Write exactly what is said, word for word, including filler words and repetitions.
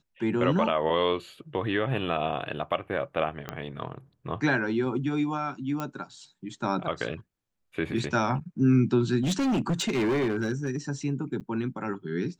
pero Pero para no, vos, vos ibas en la, en la parte de atrás, me imagino, ¿no? claro, yo, yo iba, yo iba atrás, yo estaba Ok, atrás. sí, sí, Yo sí. estaba, mm, entonces, yo estaba en mi coche de bebé, o sea, ese, ese asiento que ponen para los bebés,